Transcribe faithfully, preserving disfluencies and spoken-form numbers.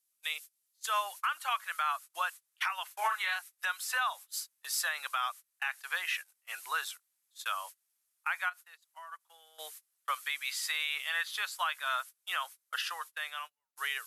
So I'm talking about what California themselves is saying about activation in Blizzard. So I got this article from B B C, and it's just like a, you know, a short thing. I don't read it